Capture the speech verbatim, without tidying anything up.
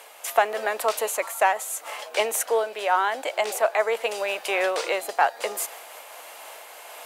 It's fundamental to success in school and beyond, and so everything we do is about